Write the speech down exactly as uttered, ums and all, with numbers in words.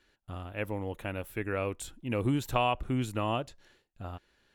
Uh, everyone will kind of figure out, you know, who's top, who's not. Uh,